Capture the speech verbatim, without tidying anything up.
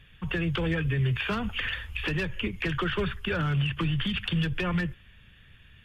territorial des médecins, c'est-à-dire quelque chose, un dispositif qui ne permet